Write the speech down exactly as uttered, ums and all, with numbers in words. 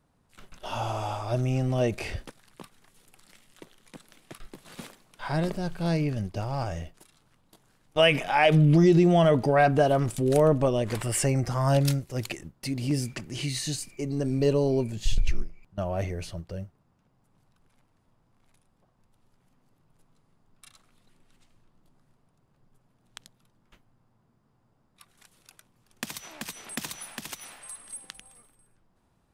I mean, like... How did that guy even die? Like, I really want to grab that M four, but like at the same time, like, dude, he's he's just in the middle of the street. No, I hear something.